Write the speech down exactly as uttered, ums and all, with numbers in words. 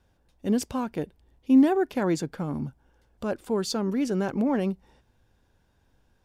In his pocket, he never carries a comb, but for some reason that morning